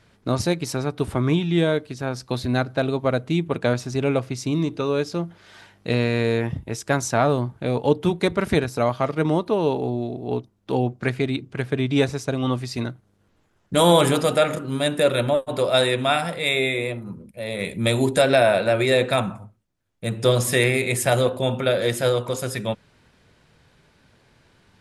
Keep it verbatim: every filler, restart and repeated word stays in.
no sé, quizás a tu familia, quizás cocinarte algo para ti, porque a veces ir a la oficina y todo eso eh, es cansado. Eh, ¿O tú qué prefieres, trabajar remoto o, o, o preferi- preferirías estar en una oficina? No, yo totalmente remoto. Además, eh, eh, me gusta la, la vida de campo. Entonces, esas dos, compla- esas dos cosas se